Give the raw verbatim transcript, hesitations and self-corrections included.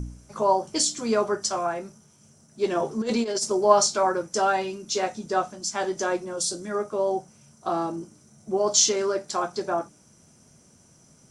call History Over Time. You know, Lydia's The Lost Art of Dying, Jackie Duffin's How to Diagnose a Miracle, um, Walt Schalick talked about